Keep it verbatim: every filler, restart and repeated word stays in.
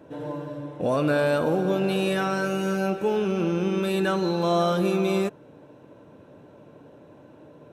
وما أغني عنكم من الله من